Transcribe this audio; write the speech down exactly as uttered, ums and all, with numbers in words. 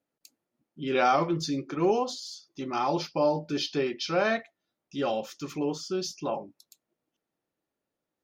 Ihre Augen sind groß, die Maulspalte steht schräg, die Afterflosse ist lang.